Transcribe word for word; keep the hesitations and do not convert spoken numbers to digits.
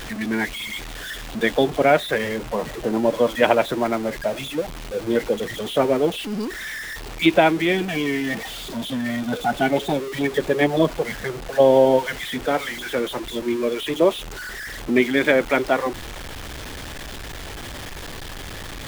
que vienen aquí de compras. Eh, pues, tenemos dos días a la semana mercadillo, los miércoles y los sábados. Uh-huh. Y también eh, pues, eh, destacaros también que tenemos, por ejemplo, que visitar la iglesia de Santo Domingo de Silos, una iglesia de planta romana